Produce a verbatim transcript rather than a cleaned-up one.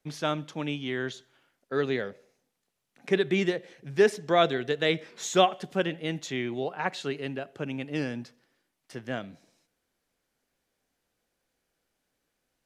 some twenty years earlier. Could it be that this brother that they sought to put an end to will actually end up putting an end to them?